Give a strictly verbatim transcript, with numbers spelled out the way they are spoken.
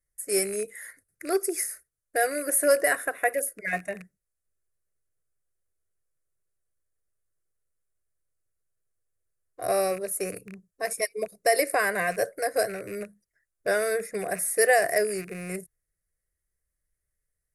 يعني لطيف، فاهمة؟ بس هو ده اخر حاجة سمعتها. اه بس يعني عشان مختلفة عن عاداتنا، فانا م- فاهمة مش مؤثرة قوي بالنسبة.